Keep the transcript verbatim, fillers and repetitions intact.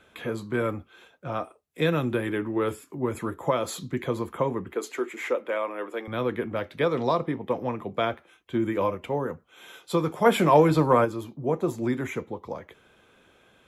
has been uh, inundated with, with requests because of COVID, because churches shut down and everything, and now they're getting back together, and a lot of people don't want to go back to the auditorium. So the question always arises, what does leadership look like?